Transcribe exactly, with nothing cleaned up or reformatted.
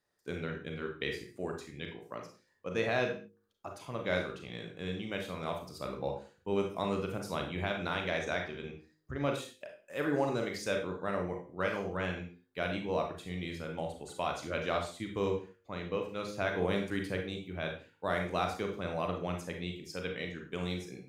in their in their basic four two nickel fronts. But they had a ton of guys rotating, and then you mentioned on the offensive side of the ball, but with on the defensive line, you have nine guys active, and pretty much every one of them except Reno Wren got equal opportunities at multiple spots. You had Josh Tupou playing both nose tackle and three technique. You had Ryan Glasgow playing a lot of one technique instead of Andrew Billings, and